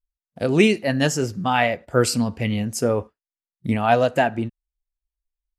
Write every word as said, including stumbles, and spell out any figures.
At least, and this is my personal opinion, so, you know, I let that be